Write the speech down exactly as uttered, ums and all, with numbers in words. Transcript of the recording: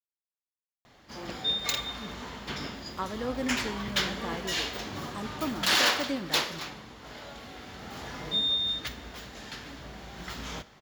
അവലോകനം ചെയ്യുന്ന കാര്യത്തിൽ അല്പം അസ്വസ്ഥതയുണ്ടാക്കുന്നു.